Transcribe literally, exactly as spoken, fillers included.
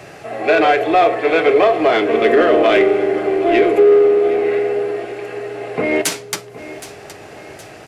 Then I'd love to live in Loveland with a girl like you.